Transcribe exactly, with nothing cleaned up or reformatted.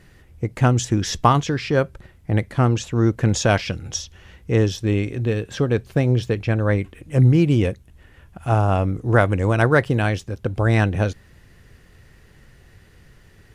It comes through sponsorship, and it comes through concessions, is the, the sort of things that generate immediate um, revenue. And I recognize that the brand has